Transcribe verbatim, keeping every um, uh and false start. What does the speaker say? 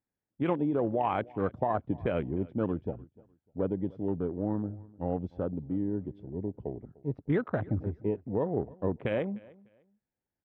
You don't need a watch or a clock to tell you. It's Miller Time. Weather gets a little bit warmer. All of a sudden, the beer gets a little colder. It's beer cracking season. It, whoa, okay.